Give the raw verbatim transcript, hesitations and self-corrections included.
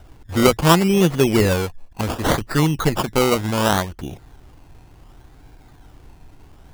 The autonomy of the will as the supreme principle of morality.